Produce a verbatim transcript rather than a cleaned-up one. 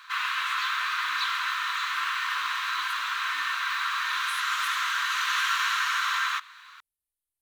अशा तऱ्हेने हत्ती व मगरीचे द्वंद्व एक सहस्र वर्षे चालू होते.